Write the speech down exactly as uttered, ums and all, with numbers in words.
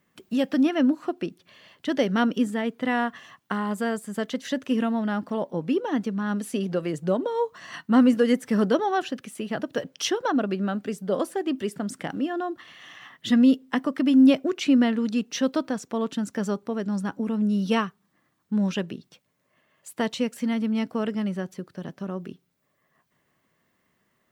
Ja to neviem uchopiť. Čo to je? Mám ísť zajtra a zase začať všetkých Rómov naokolo objímať? Mám si ich doviesť domov? Mám ísť do detského domova? Všetky si ich adoptovať? Čo mám robiť? Mám prísť do osady? Prísť tam s kamionom? Že my ako keby neučíme ľudí, čo to tá spoločenská zodpovednosť na úrovni ja môže byť. Stačí, ak si nájdem nejakú organizáciu, ktorá to robí.